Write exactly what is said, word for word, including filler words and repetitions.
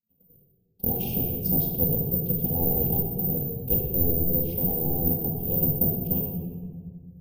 La scienza studia tutti i fenomeni della mente, ma non riusciamo mai a capire perché.